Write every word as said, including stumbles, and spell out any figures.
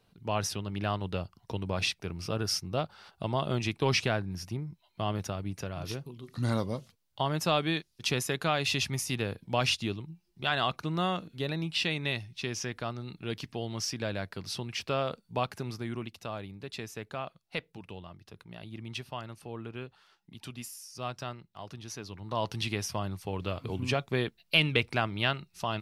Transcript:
Barcelona, Milano'da konu başlıklarımız arasında. Ama öncelikle hoş geldiniz diyeyim. Ahmet abi, İlter abi. Hoş bulduk. Merhaba. Ahmet abi, C S K eşleşmesiyle başlayalım. Yani aklına gelen ilk şey ne? C S K'nın rakip olmasıyla alakalı. Sonuçta baktığımızda Euroleague tarihinde C S K hep burada olan bir takım. Yani yirminci Final Four'ları, Itudis zaten altıncı sezonunda altıncı kez Final Four'da olacak ve en beklenmeyen Final